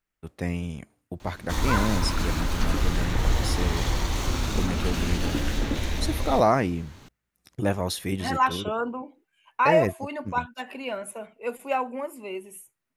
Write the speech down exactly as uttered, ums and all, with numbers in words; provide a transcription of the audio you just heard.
Tu tem o Parque da Criança, que é muito bom também pra você, como é que eu digo, você ficar lá e levar os filhos e tudo. Relaxando. Ah, eu É, fui no exatamente. Parque da Criança. Eu fui algumas vezes.